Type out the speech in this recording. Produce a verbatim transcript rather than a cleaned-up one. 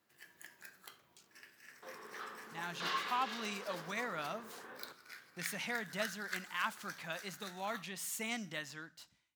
Now, as you're probably aware of, the Sahara Desert in Africa is the largest sand desert